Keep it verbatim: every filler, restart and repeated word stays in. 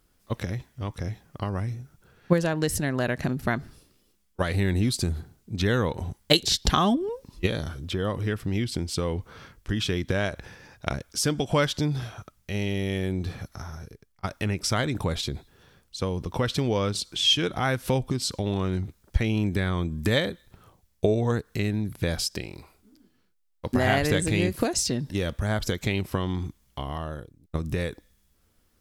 Okay. Okay. All right. Where's our listener letter coming from? Right here in Houston. Gerald. H-Tone? Yeah. Gerald here from Houston. So appreciate that. Uh, simple question and uh, an exciting question. So the question was, should I focus on paying down debt or investing? Well, perhaps that is that came, a good question. Yeah, perhaps that came from our you know, debt